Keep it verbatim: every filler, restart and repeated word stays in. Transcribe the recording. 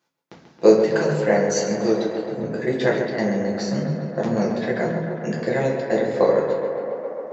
Political friends include King Richard N. Nixon, Ronald Reagan, and Gerald R. Ford.